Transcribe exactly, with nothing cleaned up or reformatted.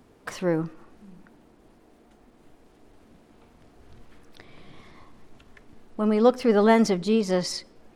through. When we look through the lens of Jesus,